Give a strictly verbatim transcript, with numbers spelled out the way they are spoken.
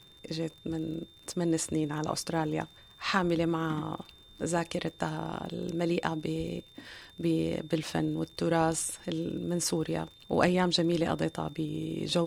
إجت من ثمان سنين على أستراليا، حاملة مع ذاكرتها المليئة ب... ب... بالفن والتراث من سوريا، وأيام جميلة قضيتها بجو